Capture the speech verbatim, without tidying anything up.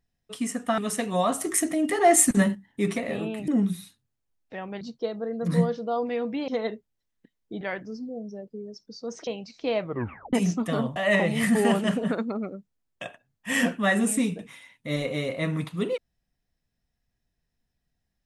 que você tá, você gosta e que você tem interesse, né? E o que é o que Sim, mundos. é o medo de quebra, ainda vou ajudar o meio ambiente. Melhor dos mundos, é que as pessoas querem de quebra. Então, é. Como um bônus. Mas assim, é, é, é muito bonito.